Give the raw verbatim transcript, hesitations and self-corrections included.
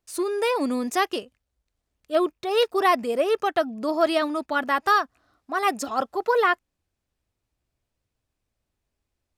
सुन्दै हुनुहुन्छ के? एउटै कुरा धेरै पटक दोहोऱ्याउनु पर्दा त मलाई झर्को पो लाग्